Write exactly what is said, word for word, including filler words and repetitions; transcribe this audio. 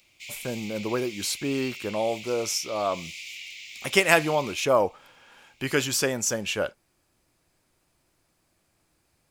and, and the way that you speak and all of this, um, I can't have you on the show because you say insane shit.